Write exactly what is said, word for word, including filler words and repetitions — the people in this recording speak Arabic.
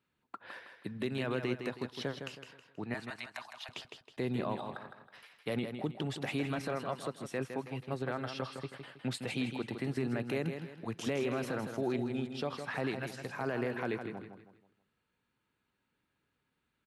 الدنيا بدأت تاخد شكل، والناس بدأت تاخد شكل تاني آخر. يعني كنت مستحيل مثلا، أبسط مثال في وجهة نظري أنا الشخصي، مستحيل كنت تنزل مكان وتلاقي مثلا فوق ال مية شخص حالق نفس الحلقة اللي هي حلقة الموت.